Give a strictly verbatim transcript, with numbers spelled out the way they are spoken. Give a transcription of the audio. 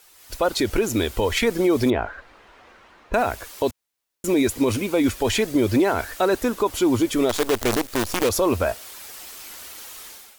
Otwarcie pryzmy po siedmiu dniach. Tak, otwarcie pryzmy jest możliwe już po siedmiu dniach, ale tylko przy użyciu naszego produktu Sirosolve.